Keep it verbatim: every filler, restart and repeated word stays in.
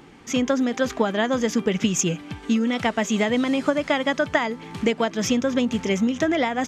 doscientos metros cuadrados de superficie y una capacidad de manejo de carga total de cuatrocientas veintitrés mil toneladas